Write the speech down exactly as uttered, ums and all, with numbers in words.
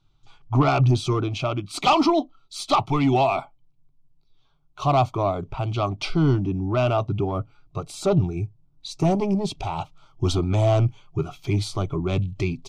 grabbed his sword and shouted, "Scoundrel, stop where you are!" Caught off guard, Pan Zhang turned and ran out the door, but suddenly, standing in his path, was a man with a face like a red date.